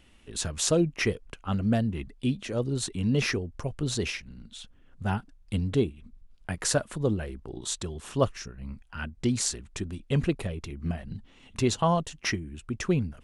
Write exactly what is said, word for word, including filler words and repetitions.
have so chipped and amended each other's initial propositions that, indeed, except for the labels still fluttering adhesive to the implicated men, it is hard to choose between them.